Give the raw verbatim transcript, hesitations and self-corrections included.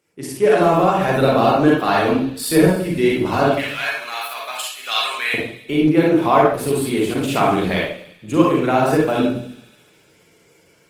اس کے علاوہ حیدرآباد میں قائم صحت کی دیکھ بھال کے غیر منافع بخش اداروں میں انڈین ہارٹ ایسوسی ایشن شامل ہے، جو امراض قلب